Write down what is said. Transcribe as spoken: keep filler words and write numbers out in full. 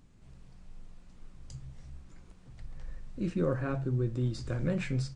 If you are happy with these dimensions,